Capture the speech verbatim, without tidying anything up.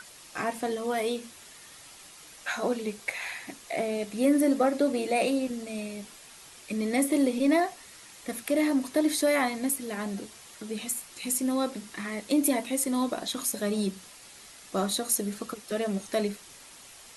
عارفة اللي هو ايه، هقولك. آه بينزل برضو بيلاقي ان ان الناس اللي هنا تفكيرها مختلف شوية عن الناس اللي عنده، فبيحس تحسي ان هو بيبقى، انتي هتحسي ان هو بقى شخص غريب، بقى شخص بيفكر بطريقة مختلفة.